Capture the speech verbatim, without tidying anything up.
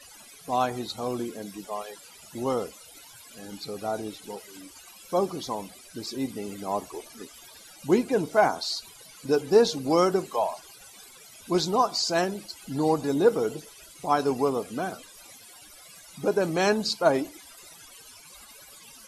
by His holy and divine Word. And so that is what we focus on this evening in Article three. We confess that this Word of God was not sent nor delivered by the will of man, but that men spake